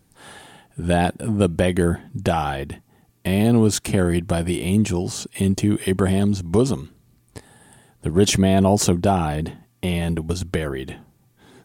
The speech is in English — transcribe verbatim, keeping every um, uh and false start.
that the beggar died and was carried by the angels into Abraham's bosom. The rich man also died and was buried.